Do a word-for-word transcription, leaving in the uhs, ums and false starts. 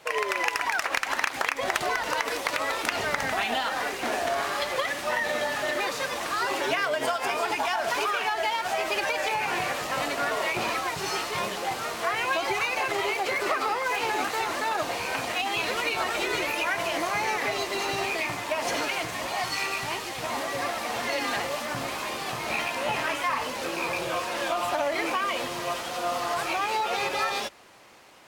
I know. Yeah, let's all take one together. Go get up, take a picture. I'm gonna go up there and get your picture taken. Well, do you have a picture? Come on. Haley, what are you doing? Mario, baby. Yes, come in. Wait a minute. How's that? Oh, sorry. You're fine.